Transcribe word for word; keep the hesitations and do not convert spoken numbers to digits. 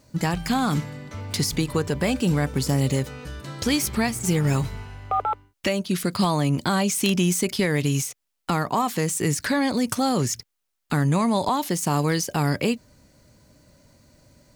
dot com. To speak with a banking representative, please press zero. Thank you for calling I C D Securities. Our office is currently closed. Our normal office hours are eight